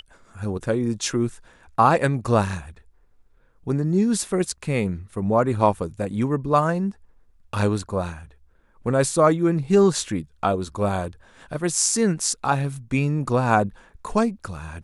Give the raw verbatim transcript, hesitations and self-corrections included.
I will tell you the truth, I am glad. When the news first came from Wadi Halfa that you were blind, I was glad. When I saw you in Hill Street, I was glad. Ever since I have been glad, quite glad.